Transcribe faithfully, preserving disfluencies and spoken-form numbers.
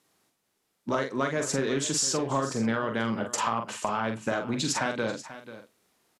like like I said, it was just so hard to narrow down a top five that we just had to